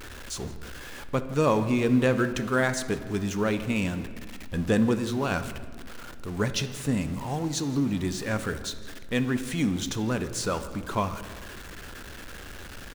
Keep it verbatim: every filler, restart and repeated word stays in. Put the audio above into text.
But though he endeavored to grasp it with his right hand, and then with his left, the wretched thing always eluded his efforts and refused to let itself be caught.